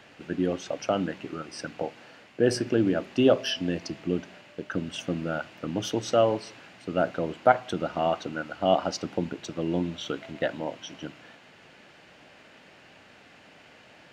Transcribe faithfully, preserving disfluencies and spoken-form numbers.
the video, so I'll try and make it really simple. Basically, we have deoxygenated blood that comes from the, the muscle cells, so that goes back to the heart, and then the heart has to pump it to the lungs so it can get more oxygen.